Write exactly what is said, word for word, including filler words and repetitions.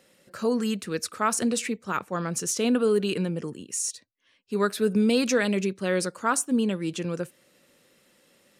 co-lead to its cross-industry platform on sustainability in the Middle East. He works with major energy players across the MENA region with a